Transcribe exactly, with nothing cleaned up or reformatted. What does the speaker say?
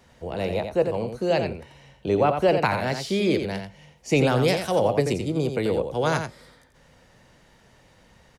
อะไรเงี้ยเพื่อนของเพื่อนหรือว่าเพื่อนต่างอาชีพนะสิ่งเหล่านี้เขาบอกว่าเป็นสิ่งที่มีประโยชน์เพราะว่า